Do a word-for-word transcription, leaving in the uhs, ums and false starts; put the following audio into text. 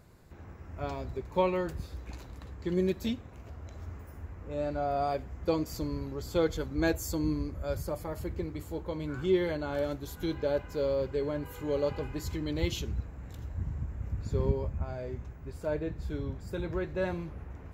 uh, the colored community, and uh, I've done some research. I've met some uh, South African before coming here, and I understood that uh, they went through a lot of discrimination. So I decided to celebrate them